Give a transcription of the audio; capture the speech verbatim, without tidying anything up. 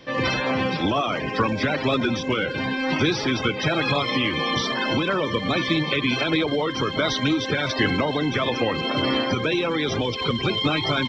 Live from Jack London Square, this is the ten o'clock News, winner of the nineteen eighty Emmy Award for Best Newscast in Northern California. The Bay Area's most complete nighttime